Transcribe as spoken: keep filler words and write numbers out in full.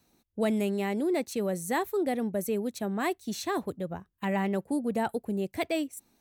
Wannan ya nuna cewa zafin garin ba zai wuce maki sha hudu ba a ranaku guda uku ne kaɗai.